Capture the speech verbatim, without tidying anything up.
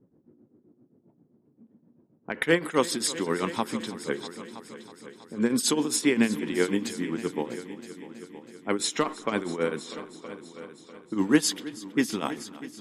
I came across this story on Huffington Post and then saw the C N N video and interview with the boy. I was struck by the words, who risked his life